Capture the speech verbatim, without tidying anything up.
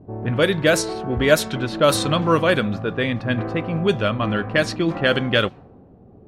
Invited guests will be asked to discuss a number of items that they intend taking with them on their Catskill Cabin getaway.